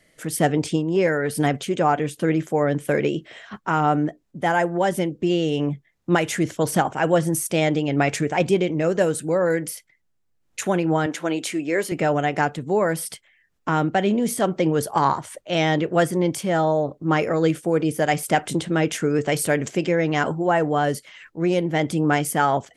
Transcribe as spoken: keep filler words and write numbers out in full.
for seventeen years, and I have two daughters, thirty-four and thirty, um, that I wasn't being my truthful self. I wasn't standing in my truth. I didn't know those words twenty-one, twenty-two years ago when I got divorced, um, but I knew something was off. And it wasn't until my early forties that I stepped into my truth. I started figuring out who I was, reinventing myself.